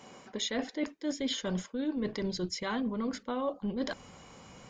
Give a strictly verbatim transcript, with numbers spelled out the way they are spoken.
beschäftigte sich schon früh mit dem sozialen Wohnungsbau und mit